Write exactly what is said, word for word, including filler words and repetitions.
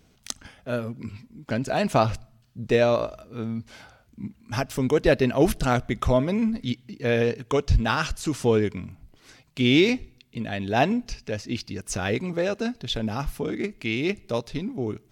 Äh, ganz einfach, der äh, hat von Gott ja den Auftrag bekommen, äh, Gott nachzufolgen. Geh in ein Land, das ich dir zeigen werde, das ist ja Nachfolge, geh dorthin, wo